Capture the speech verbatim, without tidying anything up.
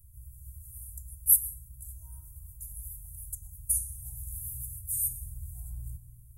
It's plum with a bit of teal. It's super warm.